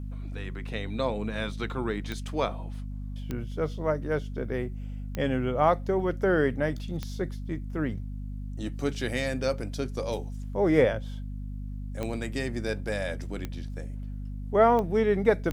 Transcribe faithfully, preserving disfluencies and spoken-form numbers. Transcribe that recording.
They became known as the Courageous Twelve. It was just like yesterday, and it was October third, nineteen sixty-three. You put your hand up and took the oath? Oh, yes. And when they gave you that badge, what did you think? Well, we didn't get the